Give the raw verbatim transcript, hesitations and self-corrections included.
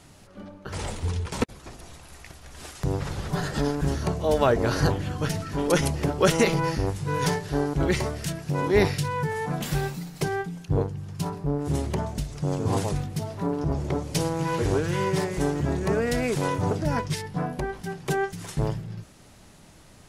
Oh my god. Wait, wait, wait. Wait, wait. Oh. Hold on. Wait, wait, wait, wait, wait, wait. Come back.